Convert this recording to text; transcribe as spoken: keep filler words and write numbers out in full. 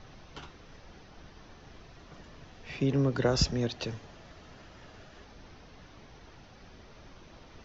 фильм игра смерти